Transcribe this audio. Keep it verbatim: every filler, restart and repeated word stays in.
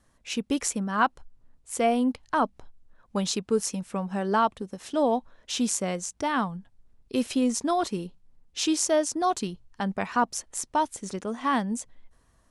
She picks him up, saying up. When she puts him from her lap to the floor, she says down. If he is naughty, she says naughty and perhaps spats his little hands.